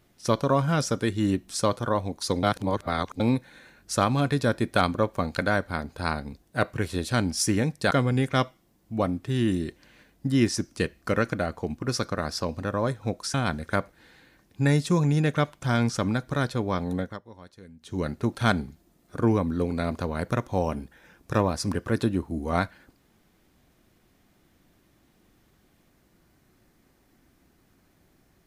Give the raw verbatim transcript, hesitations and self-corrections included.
สทรห้าสัตหีบสทรหกสงขลาหมอป่าทั้งสามารถที่จะติดตามรับฟังกันได้ผ่านทางแอปพลิเคชันเสียงจากกันวันนี้ครับวันที่ยี่สิบเจ็ดกรกฎาคมพุทธศักราชสองพันห้าร้อยหกสิบห้านะครับในช่วงนี้นะครับทางสำนักพระราชวังนะครับก็ขอเชิญชวนทุกท่านร่วมลงนามถวายพระพรพระบาทสมเด็จพระเจ้าอยู่หัว